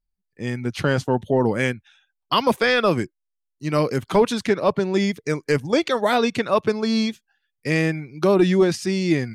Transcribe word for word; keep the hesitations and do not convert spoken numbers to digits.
in the transfer portal. And I'm a fan of it. You know, if coaches can up and leave, if Lincoln Riley can up and leave and go to U S C and